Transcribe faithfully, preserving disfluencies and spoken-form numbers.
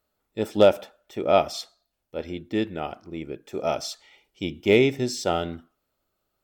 if left to us. But he did not leave it to us. He gave his Son